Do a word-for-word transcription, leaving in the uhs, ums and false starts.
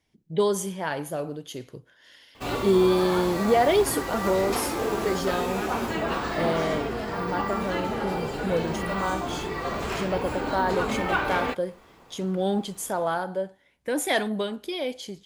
doze reais, algo do tipo. E, e era isso, arroz, feijão, é, macarrão com molho de tomate, tinha batata palha, tinha batata, tinha um monte de salada. Então, assim, era um banquete.